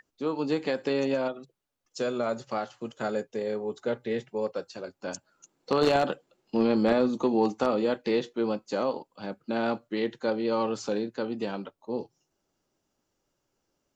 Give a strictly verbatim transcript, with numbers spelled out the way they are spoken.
जो मुझे कहते हैं यार चल आज फास्ट फूड खा लेते हैं, वो उसका टेस्ट बहुत अच्छा लगता है। तो यार मैं मैं उसको बोलता हूँ यार टेस्ट पे मत जाओ, अपना पेट का भी और शरीर का भी ध्यान रखो।